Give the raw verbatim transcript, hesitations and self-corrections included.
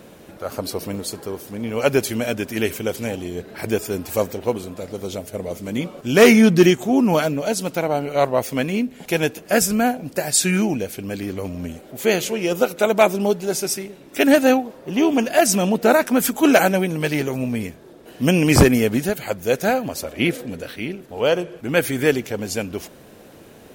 نتاع خمسة وثمانين وستة وثمانين وأدت فيما أدت إليه في الأثناء لحدث انتفاضة الخبز نتاع ثلاثة جانفي في أربعة وثمانين، لا يدركون وأنه أزمة أربعة وثمانين كانت أزمة نتاع سيولة في المالية العمومية وفيها شوية ضغط على بعض المواد الأساسية. كان هذا هو. اليوم الأزمة متراكمة في كل عناوين المالية العمومية، من ميزانية بيتها في حد ذاتها، مصاريف ومداخيل موارد، بما في ذلك ميزان دفع.